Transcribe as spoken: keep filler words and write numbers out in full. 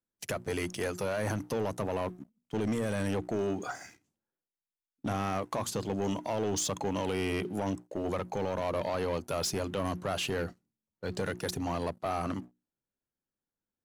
pelikieltoja. Eihän tuolla tavalla tuli mieleen joku nämä kaksituhattaluvun alussa, kun oli Vancouver, Colorado ajoilta ja siellä Donald Brashear löi törkeästi mailla päähän.